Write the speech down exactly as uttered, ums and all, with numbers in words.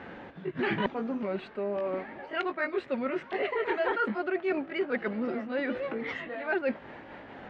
Подумают, что все равно поймут, что мы русские. Нас по другим признакам узнают. Неважно,